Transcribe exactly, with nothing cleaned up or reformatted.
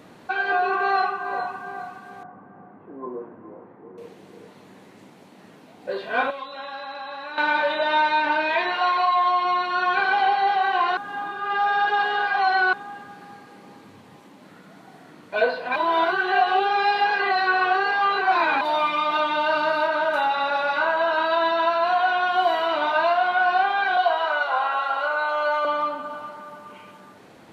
أشهد أن لا إله إلا الله أشهد أن لا